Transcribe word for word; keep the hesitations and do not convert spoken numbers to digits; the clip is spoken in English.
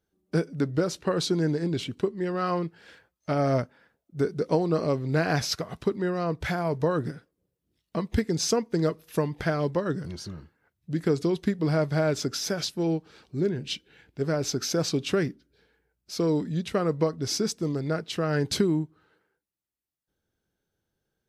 the best person in the industry. Put me around uh, the, the owner of NASCAR. Put me around Pal Burger. I'm picking something up from Pal Burger. Yes, sir. Because those people have had successful lineage. They've had successful trait. So you're trying to buck the system and not trying to